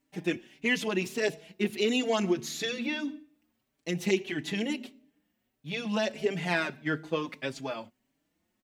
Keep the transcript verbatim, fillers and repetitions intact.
at them. Here's what he says. If anyone would sue you and take your tunic, you let him have your cloak as well.